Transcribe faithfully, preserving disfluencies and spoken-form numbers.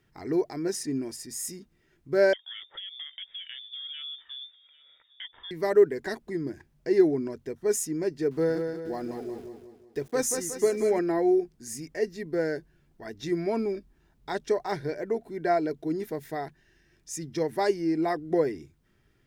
alo ame si nɔ sisi be va ɖo ɖekakpui me eye wònɔ teƒe si medze be wòanɔ o. Teƒe si ƒe nuwɔnawo zi edzi be wòadzi mɔnu atsɔ ahe eɖokui ɖa le konyifafa si dzɔ va yi la gbɔe.